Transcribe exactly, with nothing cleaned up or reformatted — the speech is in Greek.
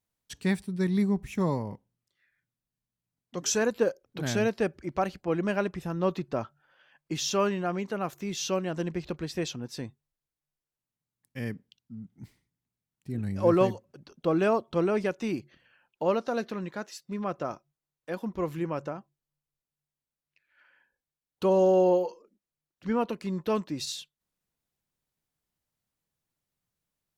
σκέφτονται λίγο πιο... Το ξέρετε, το ναι. ξέρετε, υπάρχει πολύ μεγάλη πιθανότητα η Sony να μην ήταν αυτή η Sony αν δεν υπήρχε το PlayStation, έτσι. Ε, τι εννοεί. Λό, το, λέω, το λέω γιατί όλα τα ηλεκτρονικά της τμήματα έχουν προβλήματα. Το τμήμα των κινητών της